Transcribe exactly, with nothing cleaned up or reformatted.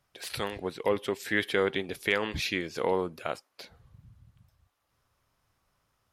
The song was also featured in the film "She's All Dust".